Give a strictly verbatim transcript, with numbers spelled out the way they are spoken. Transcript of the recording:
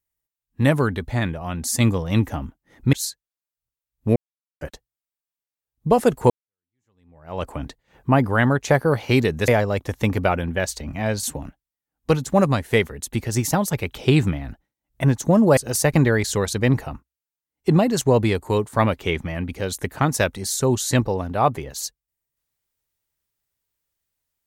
Never depend on single income. Warren Buffett. Buffett quotes are usually more eloquent. My grammar checker hated this way I like to think about investing as one. But it's one of my favorites because he sounds like a caveman, and it's one way a secondary source of income. It might as well be a quote from a caveman because the concept is so simple and obvious.